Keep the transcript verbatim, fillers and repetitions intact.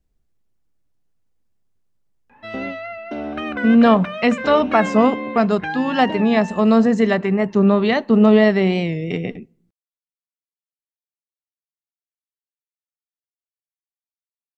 No, esto pasó cuando tú la tenías, o no sé si la tenía tu novia, tu novia de...